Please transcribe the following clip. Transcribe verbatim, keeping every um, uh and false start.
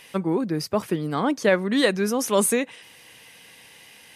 Go de sport féminin qui a voulu il y a deux ans se lancer